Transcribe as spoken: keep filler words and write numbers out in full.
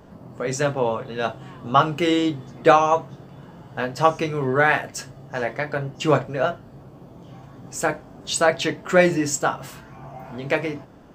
For example là monkey, dog, and talking rat, hay là các con chuột nữa. Such, such a crazy stuff. Những các cái